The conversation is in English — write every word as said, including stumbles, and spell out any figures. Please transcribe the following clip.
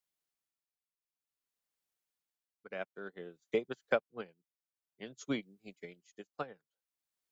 But after his Davis Cup win in Sweden, he changed his plans.